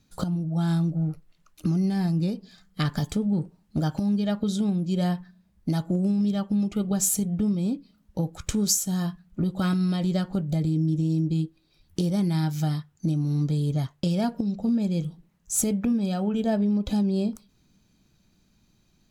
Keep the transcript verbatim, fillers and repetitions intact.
Kwa bwangu munnange akatugu nga kongera kuzungira na kuwumira ku mutwe gwa Sseddume okutuusa lwe kwamalirako ddala emirembe era naava ne mu mbeera. Era ku nkomerero Sseddume yawulira bimutamye